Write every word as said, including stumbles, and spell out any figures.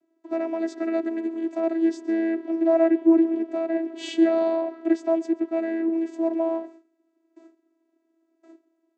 Avem ales carieră de medic militar este luarea rigorii militare și a prestanței pe care uniforma